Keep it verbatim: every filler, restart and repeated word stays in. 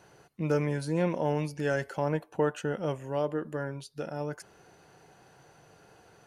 The museum owns the iconic portrait of Robert Burns, the Alexander.